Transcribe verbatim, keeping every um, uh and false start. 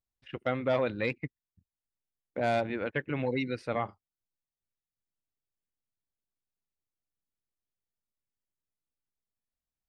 شوفان بقى ولا ايه؟ فبيبقى شكله مريب الصراحة.